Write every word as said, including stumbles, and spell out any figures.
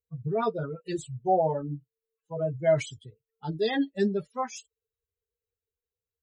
a brother is born for adversity. And then in the first